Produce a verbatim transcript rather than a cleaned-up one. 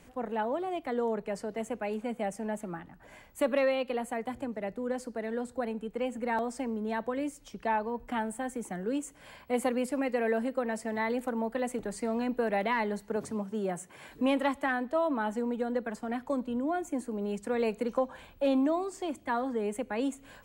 por la ola de calor que azota ese país desde hace una semana. Se prevé que las altas temperaturas superen los cuarenta y tres grados en Minneapolis, Chicago, Kansas y San Luis. El Servicio Meteorológico Nacional informó que la situación empeorará en los próximos días. Mientras tanto, más de un millón de personas continúan sin suministro eléctrico en once estados de ese país,